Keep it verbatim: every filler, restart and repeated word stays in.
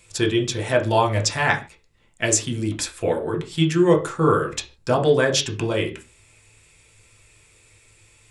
into headlong attack. As he leaped forward, he drew a curved, double-edged blade.